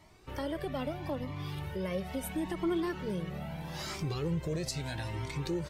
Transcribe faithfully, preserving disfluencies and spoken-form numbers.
তাহলে ওকে বারণ করো, লাইফ রিস্ক নিয়ে তো কোনো লাভ নেই। বারণ করেছি ম্যাডাম, কিন্তু